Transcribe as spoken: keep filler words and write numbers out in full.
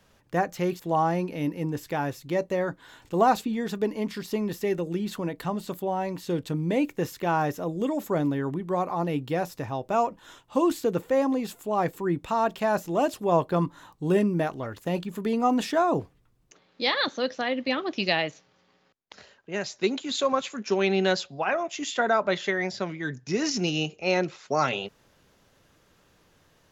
That takes flying and in the skies to get there. The last few years have been interesting to say the least when it comes to flying, so to make the skies a little friendlier, we brought on a guest to help out. Host of the Families Fly Free podcast, let's welcome Lynn Mettler. Thank you for being on the show. Yeah, so excited to be on with you guys. Yes, thank you so much for joining us. Why don't you start out by sharing some of your Disney and flying?